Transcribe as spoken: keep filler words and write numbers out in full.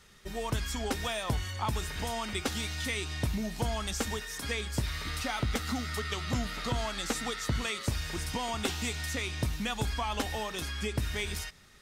Water to a well, I was born to get cake. Move on and switch states. Cap the coupe with the roof gone and switch plates. Was born to dictate, never follow orders, dick face.